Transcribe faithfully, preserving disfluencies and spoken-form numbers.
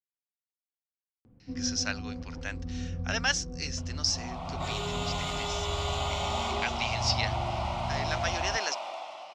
Que eso es algo importante. Además, este, no sé, ¿qué opinan ustedes? Eh, audiencia. Eh, la mayoría de las